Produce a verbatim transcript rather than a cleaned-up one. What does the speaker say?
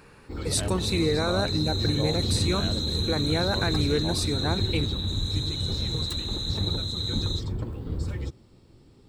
Es considerada la primera acción planeada a nivel nacional en